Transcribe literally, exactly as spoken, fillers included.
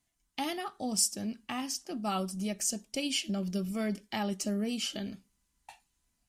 Anna Austen asked about the acceptation of the word alliteration.